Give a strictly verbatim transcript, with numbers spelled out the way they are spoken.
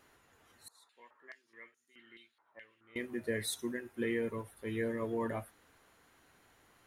Scotland Rugby League have named their Student Player of the Year award after him.